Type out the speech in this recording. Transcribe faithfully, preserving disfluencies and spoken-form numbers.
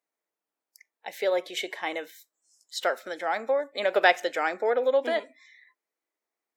I feel like you should kind of start from the drawing board, you know, go back to the drawing board a little bit. Mm-hmm.